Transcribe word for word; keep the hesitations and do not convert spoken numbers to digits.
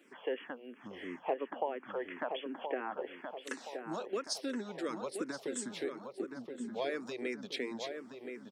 physicians mm-hmm. have applied for exception status. What, what's the new drug? What's the difference between? Why have they made the change?